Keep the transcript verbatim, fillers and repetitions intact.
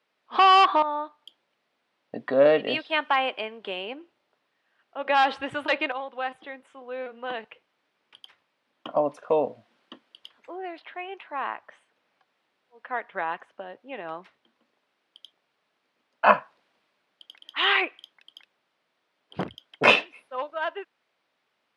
Ha ha. Good. Maybe you can't buy it in game. Oh gosh, this is like an old Western saloon. Look. Oh, it's cool. Oh, there's train tracks. Well, cart tracks, but you know. Ah. Hi. I'm so glad this